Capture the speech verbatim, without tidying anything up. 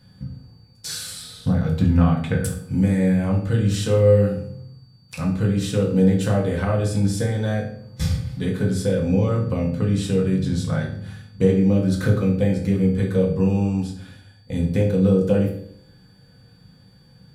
Like, I do not care. Man, I'm pretty sure, I'm pretty sure, man, they tried their hardest into saying that. They could have said more, but I'm pretty sure they just like, baby mothers cook on Thanksgiving, pick up brooms, and think a little thirty